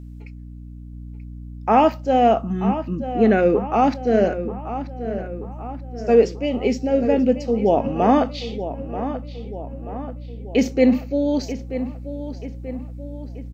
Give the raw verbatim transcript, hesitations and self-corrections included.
After, after, you know, after, after, after, so it's been, it's November to what, March? What, March? What, March? It's been forced, it's been forced, it's been forced,